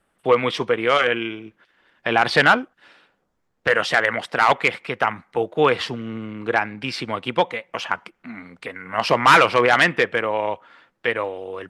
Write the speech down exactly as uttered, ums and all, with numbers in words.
fue muy superior el, el Arsenal, pero se ha demostrado que es que tampoco es un grandísimo equipo, que, o sea, que, que no son malos, obviamente, pero, pero el